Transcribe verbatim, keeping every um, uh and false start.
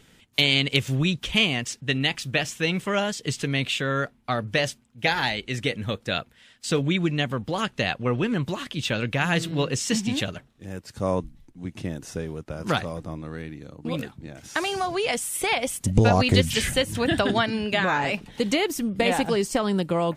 And if we can't, the next best thing for us is to make sure our best guy is getting hooked up. So we would never block that. Where women block each other, guys will assist mm-hmm. each other. Yeah, it's called, we can't say what that's right. called on the radio. We know. Yes. I mean, well, we assist, Blockage. but we just assist with the one guy. Right. The dibs basically yeah. is telling the girl,